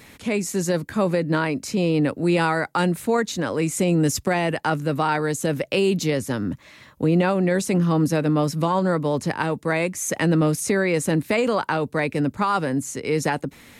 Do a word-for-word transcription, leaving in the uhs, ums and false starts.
cases of COVID nineteen, we are unfortunately seeing the spread of the virus of ageism. We know nursing homes are the most vulnerable to outbreaks, and the most serious and fatal outbreak in the province is at the